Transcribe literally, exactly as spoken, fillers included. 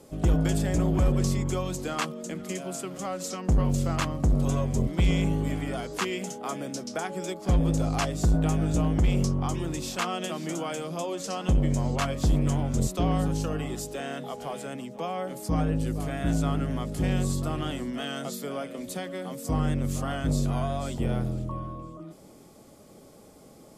Yo, bitch ain't no well, but she goes down, and people surprised I'm profound. Pull up with me, we V I P. I'm in the back of the club with the ice. Diamonds on me, I'm really shining. Tell me why your hoe is tryna be my wife. She know I'm a star, so shorty a stan. I pause any bar and fly to Japan. Design in my pants, stun on your man. I feel like I'm Tekka, I'm flying to France. Oh yeah.